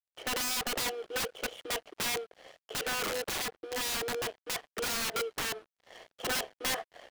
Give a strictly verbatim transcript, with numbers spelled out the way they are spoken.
چراغ رنگی چشمت من که را رو بر میان مهمه بیاویزم که مهمه